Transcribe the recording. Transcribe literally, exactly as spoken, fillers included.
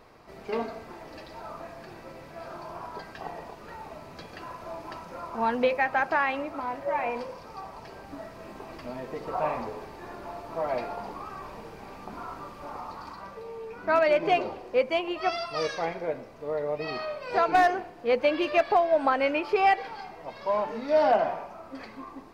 Want to make a time with man crying. No, take your time. Cry. Trouble, you think you think he can? No, it's fine, good. Don't worry about it. Trouble, you think he can put woman in the shade? Of course, yeah.